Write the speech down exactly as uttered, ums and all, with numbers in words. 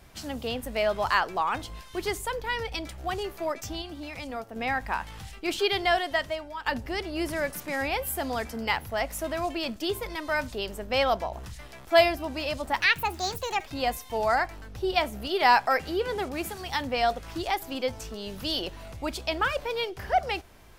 of games available at launch, which is sometime in twenty fourteen here in North America. Yoshida noted that they want a good user experience similar to Netflix, so there will be a decent number of games available. Players will be able to access games through their P S four, P S Vita, or even the recently unveiled P S Vita T V, which in my opinion could make